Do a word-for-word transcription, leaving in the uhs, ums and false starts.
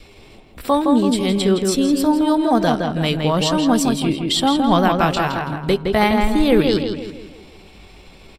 风靡全球轻松幽默的美国生活喜剧《生活大爆炸》Big Bang Theory。